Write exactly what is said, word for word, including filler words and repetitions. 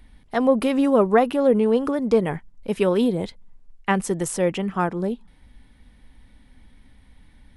"And we'll give you a regular New England dinner, if you'll eat it," answered the surgeon heartily.